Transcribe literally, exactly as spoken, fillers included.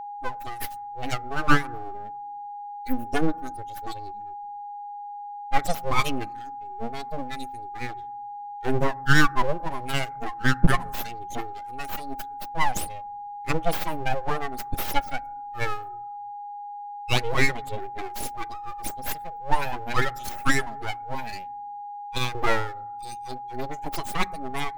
because we have no law and order, and the Democrats are just letting it happen. They're just letting it happen. They're not doing anything about it. And they're at, believe it or not, they're at part of the same agenda. I'm not saying it's explosive. I'm just saying they went on a specific, um, like, language, I guess. Like, a, a specific way, and they're just framing that way. And, um, and, and, and it's affecting America